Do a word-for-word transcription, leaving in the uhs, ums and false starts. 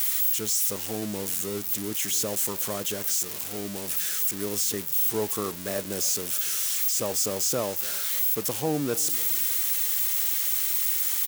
just the home of the do-it-yourselfer projects, the home of the real estate broker madness of sell, sell, sell, but the home that's